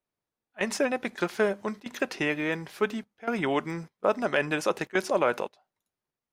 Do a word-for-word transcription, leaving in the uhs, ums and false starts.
Einzelne Begriffe und die Kriterien für die Perioden werden am Ende des Artikels erläutert.